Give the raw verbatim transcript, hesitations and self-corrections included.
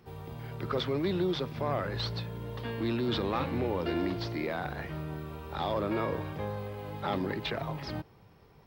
Because when we lose a forest, we lose a lot more than meets the eye. I ought to know. I'm Ray Charles.